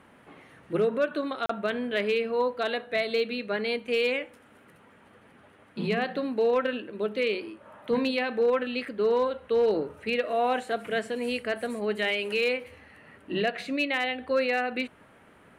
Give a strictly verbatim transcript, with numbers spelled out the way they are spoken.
बरोबर तुम अब बन रहे हो, कल पहले भी बने थे। यह तुम बोर्ड बोलते तुम यह बोर्ड लिख दो तो फिर और सब प्रश्न ही खत्म हो जाएंगे। लक्ष्मी नारायण को यह भी